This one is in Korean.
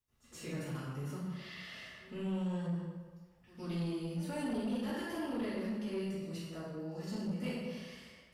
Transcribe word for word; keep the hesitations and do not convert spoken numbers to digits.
제가 잘 안 돼서. 음, 우리 소연님이 따뜻한 노래를 함께 듣고 싶다고 하셨는데